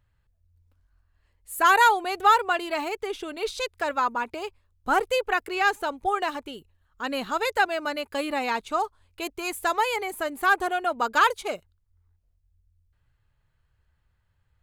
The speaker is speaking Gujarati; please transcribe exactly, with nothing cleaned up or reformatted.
સારા ઉમેદવાર મળી રહે તે સુનિશ્ચિત કરવા માટે ભરતી પ્રક્રિયા સંપૂર્ણ હતી, અને હવે તમે મને કહી રહ્યા છો કે તે સમય અને સંસાધનોનો બગાડ છે?